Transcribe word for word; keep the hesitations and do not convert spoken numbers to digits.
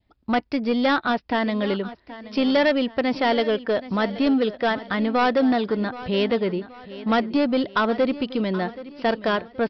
മറ്റ് ജില്ലാ ആസ്ഥാനങ്ങളിലും ചില്ലറ വിൽപ്പനശാലകൾക്ക് മദ്യം വിൽക്കാൻ അനുവാദം നൽകുന്ന ഭേദഗതി മദ്യബിൽ അവതരിപ്പിക്കുമെന്ന് സർക്കാർ